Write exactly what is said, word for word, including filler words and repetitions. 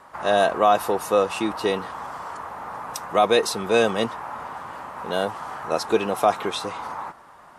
uh, rifle for shooting rabbits and vermin, you know, that's good enough accuracy.